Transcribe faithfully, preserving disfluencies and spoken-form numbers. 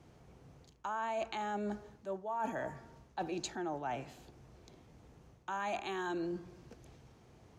I am the water of eternal life. I am